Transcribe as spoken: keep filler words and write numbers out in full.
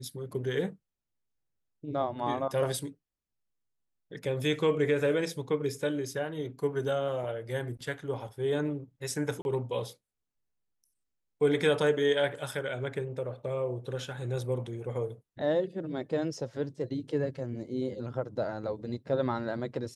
اسمه ايه كوبري ايه؟ لا ما إيه، تعرف اعرفها. اسمه؟ كان في كوبري كده تقريبا اسمه كوبري ستانلس، يعني الكوبري ده جامد شكله حرفيا، تحس انت في اوروبا اصلا. قول لي كده طيب، ايه آخ- اخر اماكن انت رحتها وترشح للناس برضو يروحوا؟ اخر مكان سافرت ليه كده كان ايه الغردقة، لو بنتكلم عن الاماكن